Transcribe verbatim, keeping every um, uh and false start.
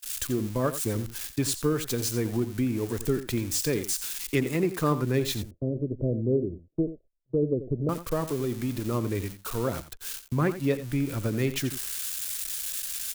to embark them, dispersed as they would be over thirteen states, in any combination founded upon motives, which, though they could not properly be denominated corrupt, might yet be of a nature